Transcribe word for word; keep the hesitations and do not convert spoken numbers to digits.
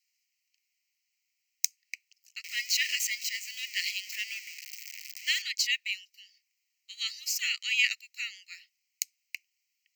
Ọpancha asenchezi no da henkra no do. Na no kyerɛ benkum. Ɔwɔ ahosuo a ɔyɛ akɔkɔ angwa.